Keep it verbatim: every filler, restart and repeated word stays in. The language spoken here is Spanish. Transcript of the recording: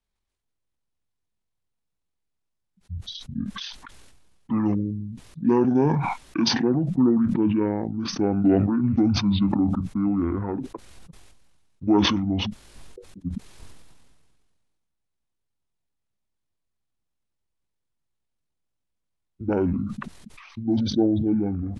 Pero la verdad es raro, pero ahorita ya me está dando hambre, entonces yo creo que te voy a dejar. Voy a hacer los... Vale, nos estamos hablando.